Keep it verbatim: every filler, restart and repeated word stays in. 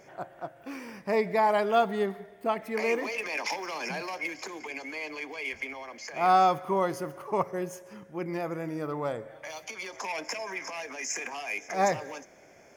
Hey, God, I love you. Talk to you hey, later. Wait a minute. Hold on. I love you, too, in a manly way, if you know what I'm saying. Uh, of course, of course. Wouldn't have it any other way. Hey, I'll give you a call and tell Revive I said hi. Hey. I want